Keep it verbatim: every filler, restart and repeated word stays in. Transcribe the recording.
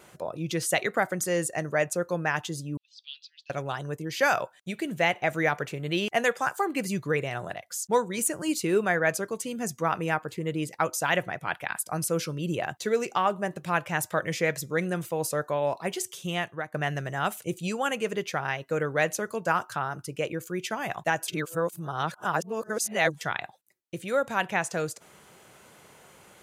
You just set your preferences and Red Circle matches you with sponsors that align with your show. You can vet every opportunity and their platform gives you great analytics. More recently too, my Red Circle team has brought me opportunities outside of my podcast on social media to really augment the podcast partnerships, bring them full circle. I just can't recommend them enough. If you want to give it a try, go to red circle dot com to get your free trial. That's your first trial. If you're a podcast host,